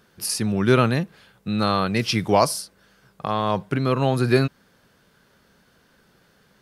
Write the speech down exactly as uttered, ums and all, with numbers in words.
симулиране на нечий глас. А, примерно онзи ден